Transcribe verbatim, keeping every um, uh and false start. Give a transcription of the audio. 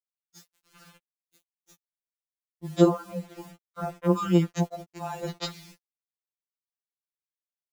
Домик, который покупают.